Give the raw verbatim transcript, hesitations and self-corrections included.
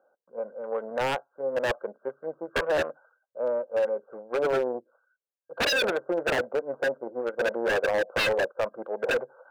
and, and we're not seeing enough consistency from him, and, and it's really, coming into the season, I didn't think that he was going to be like an all-pro like some people did,